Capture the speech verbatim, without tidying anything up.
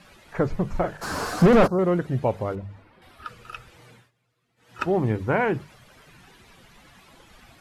Скажем так. Мы на свой ролик не попали. Помни, да?